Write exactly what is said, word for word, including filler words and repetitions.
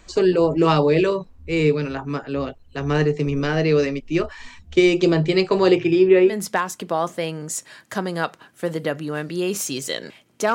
son lo- los abuelos, eh, bueno, las, ma- lo- las madres de mi madre o de mi tío, que, que mantienen como el equilibrio ahí. Women's basketball things coming up for the W N B A season.